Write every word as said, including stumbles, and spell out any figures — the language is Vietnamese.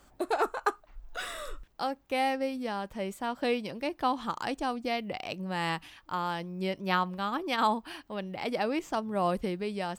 Ok, bây giờ thì sau khi những cái câu hỏi trong giai đoạn mà uh, nhòm ngó nhau mình đã giải quyết xong rồi, thì bây giờ